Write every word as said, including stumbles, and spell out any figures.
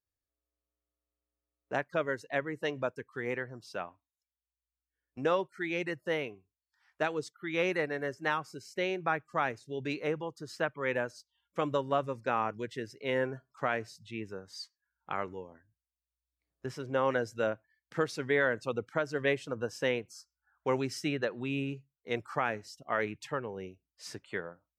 That covers everything but the Creator himself. No created thing that was created and is now sustained by Christ will be able to separate us from the love of God, which is in Christ Jesus, our Lord. This is known as the perseverance or the preservation of the saints, where we see that we in Christ are eternally secure.